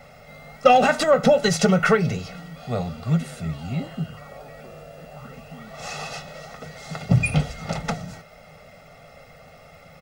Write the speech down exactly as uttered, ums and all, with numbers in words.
I'll have to report this to Macready. Well, good for you.